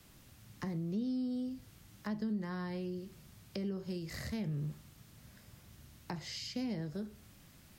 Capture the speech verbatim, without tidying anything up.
אני אדוני אלוהיכם, אשר